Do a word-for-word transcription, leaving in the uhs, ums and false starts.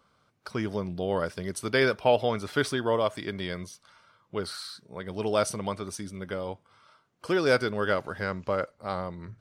Cleveland lore, I think. It's the day that Paul Hoynes officially wrote off the Indians with like a little less than a month of the season to go. Clearly that didn't work out for him, but um,